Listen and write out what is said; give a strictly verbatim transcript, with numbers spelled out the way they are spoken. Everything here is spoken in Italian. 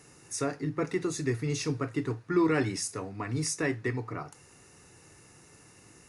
Il partito si definisce un partito pluralista, umanista e democratico.